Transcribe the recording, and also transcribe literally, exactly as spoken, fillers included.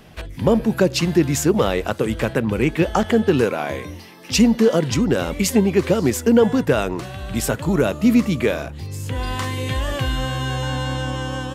Mampukah cinta disemai atau ikatan mereka akan terlerai? Cinta Arjuna, Isnin hingga Khamis enam petang di Sakura T V tiga.